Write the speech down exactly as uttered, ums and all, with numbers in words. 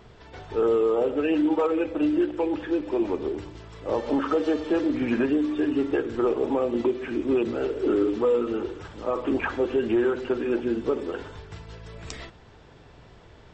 Hazırlayın numaralı prezident olmuşluğu kolmadı. Kuşka geçsem, yüzüne geçsem, yeter bir aman götürüyorum. Bazı altın çıkmasa cevap tabii var da.